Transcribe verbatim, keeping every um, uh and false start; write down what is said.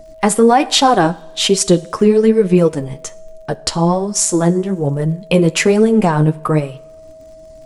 As the light shot up, she stood clearly revealed in it, a tall, slender woman in a trailing gown of gray.